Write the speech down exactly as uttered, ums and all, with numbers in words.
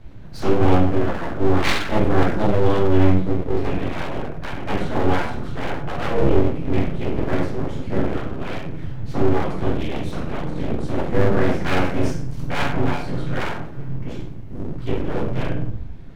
So um, we're over on the long range and we're going to have extra elastic strap, but how do we make the device more secure on the way? Some mods don't need it, some mods do. So if your device has this back elastic strap, just keep it open.